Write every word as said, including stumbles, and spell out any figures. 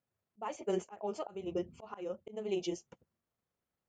Bicycles are also available for hire in the villages.